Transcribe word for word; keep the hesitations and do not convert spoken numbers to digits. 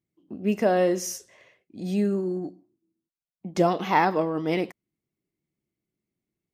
because you don't have a romantic